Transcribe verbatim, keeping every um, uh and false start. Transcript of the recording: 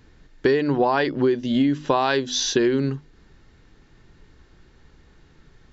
Ben White with U five soon.